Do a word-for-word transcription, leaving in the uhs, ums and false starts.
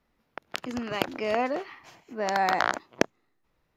isn't that good? But